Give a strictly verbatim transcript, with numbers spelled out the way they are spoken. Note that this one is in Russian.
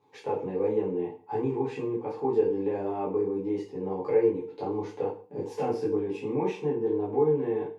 штатные военные, они, в общем, не подходят для боевых действий на Украине, потому что эти станции были очень мощные, дальнобойные,